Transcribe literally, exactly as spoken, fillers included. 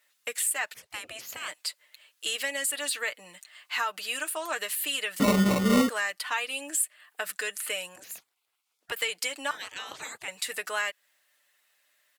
except they be sent. Even as it is written, how beautiful are the feet of them who bring glad tidings of good things. But they did not all hearken to the glad